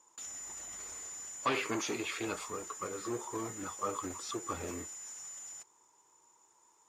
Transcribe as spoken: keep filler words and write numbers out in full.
Euch wünsche ich viel Erfolg bei der Suche nach euren Superhelden.